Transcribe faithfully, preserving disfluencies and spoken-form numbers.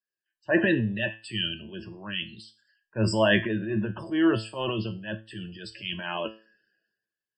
Type in Neptune with rings, because like the clearest photos of Neptune just came out.